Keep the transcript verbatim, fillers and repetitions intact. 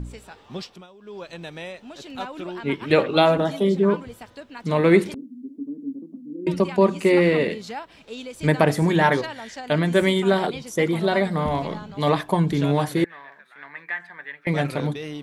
Y yo, la verdad es que yo no lo he visto. Visto porque me pareció muy largo. Realmente a mí las series largas no, no las continúo así. Si no me engancha, me tienen que enganchar mucho.